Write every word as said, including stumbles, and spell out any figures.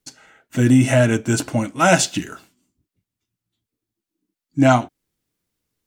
that he had at this point last year. Now,